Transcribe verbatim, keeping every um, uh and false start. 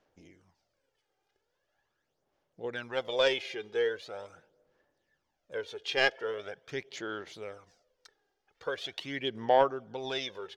you. Lord, in Revelation, there's a, there's a chapter that pictures the persecuted, martyred believers